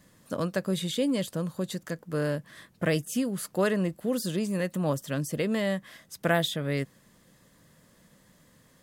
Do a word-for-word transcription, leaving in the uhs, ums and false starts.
Он такое ощущение, что он хочет как бы пройти ускоренный курс жизни на этом острове. Он все время спрашивает: